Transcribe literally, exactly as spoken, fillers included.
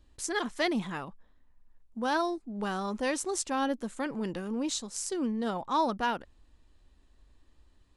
Snuff, anyhow. Well, well, there's Lestrade at the front window, and we shall soon know all about it.